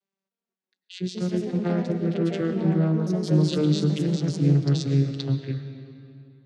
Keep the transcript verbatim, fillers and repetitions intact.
She studied comparative literature and grammar at the Illustrated Subjects at the University of Tokyo.